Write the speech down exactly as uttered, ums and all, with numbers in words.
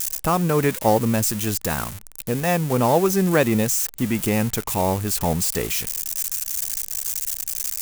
Tom noted all the messages down, and then, when all was in readiness, he began to call his home station.